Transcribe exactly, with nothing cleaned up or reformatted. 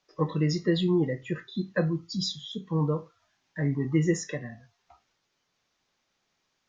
entre les États-Unis et la Turquie aboutissent cependant à une désescalade.